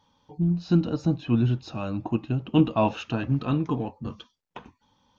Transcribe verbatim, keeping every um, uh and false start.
Sind als natürliche Zahlen kodiert und aufsteigend angeordnet.